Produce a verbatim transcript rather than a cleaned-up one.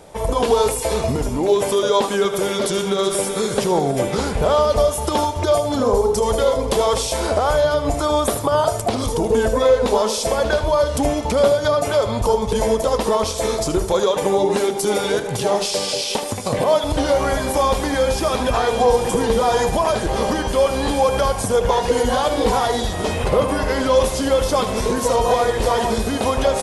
the west. Me know so you be a filthiness. Yo, I go stoop down low to them cash. I am too smart to be brainwashed by them Y two K and them computer crash. So the fire don't wait till it gash. On their information I won't rely. Why? We don't know that's a Babylon high. Every illustration is a white lie. Even